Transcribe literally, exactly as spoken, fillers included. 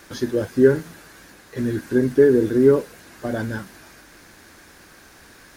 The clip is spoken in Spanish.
situación en el frente del río Paraná.